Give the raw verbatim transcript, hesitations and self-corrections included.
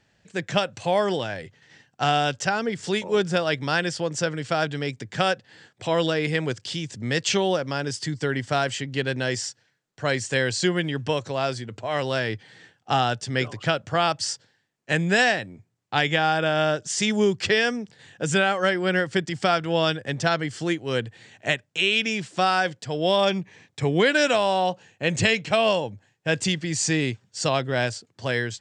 The cut parlay. Uh, Tommy Fleetwood's at like minus one seventy-five to make the cut. Parlay him with Keith Mitchell at minus two thirty-five. Should get a nice price there, assuming your book allows you to parlay uh, to make the cut props. And then I got uh, Siwoo Kim as an outright winner at fifty-five to one, and Tommy Fleetwood at eighty-five to one to win it all and take home that T P C Sawgrass Players